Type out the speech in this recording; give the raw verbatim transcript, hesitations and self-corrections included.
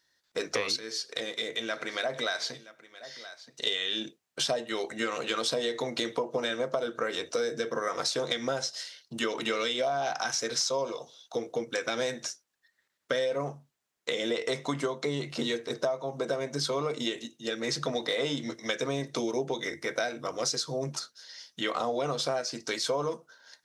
Entonces, eh, eh, en la primera clase, él, o sea, yo, yo, no, yo no sabía con quién ponerme para el proyecto de, de programación. Es más, yo, yo lo iba a hacer solo, con, completamente. Pero él escuchó que, que yo estaba completamente solo y, y él me dice como que, hey, méteme en tu grupo, ¿qué, qué tal? Vamos a hacer eso juntos. Y yo, ah, bueno, o sea, si estoy solo,